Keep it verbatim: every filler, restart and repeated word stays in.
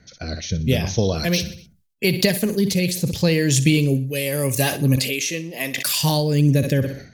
action yeah. than a full action. I mean, it definitely takes the players being aware of that limitation and calling that their